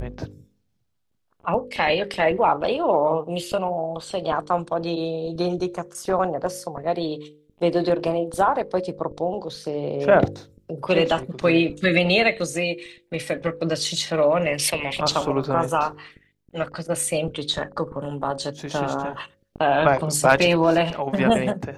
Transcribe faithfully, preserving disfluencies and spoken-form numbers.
Ah, ok, ok, guarda, io mi sono segnata un po' di, di indicazioni, adesso magari vedo di organizzare, poi ti propongo se Certo, in sì, quelle sì, date così. puoi, puoi venire, così mi fai proprio da cicerone, insomma, facciamo una cosa, Assolutamente. una cosa semplice, ecco, con un Sì, budget sì, sì. eh, eh, Beh, budget, consapevole. ovviamente.